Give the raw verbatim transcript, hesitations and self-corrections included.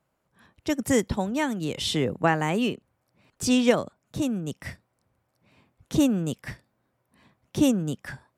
这个字同样也是外来语，肌肉 筋肉筋肉筋肉